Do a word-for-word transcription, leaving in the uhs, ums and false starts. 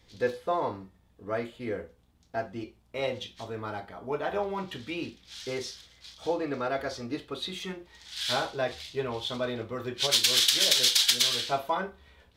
the thumb right here at the edge of the maraca. What I don't want to be is holding the maracas in this position, uh, like, you know, somebody in a birthday party goes, yeah, let's, you know, let's have fun.